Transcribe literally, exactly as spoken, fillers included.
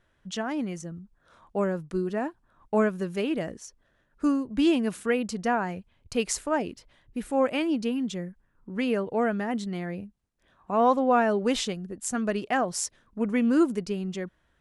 Jainism, or of Buddha, or of the Vedas, who, being afraid to die, takes flight before any danger, real or imaginary, all the while wishing that somebody else would remove the danger